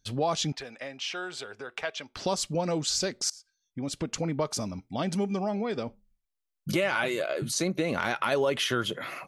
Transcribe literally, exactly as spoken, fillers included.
Washington and Scherzer. They're catching plus one oh six. He wants to put twenty bucks on them. Line's moving the wrong way, though. Yeah, I, uh, same thing. I, I like Scherzer.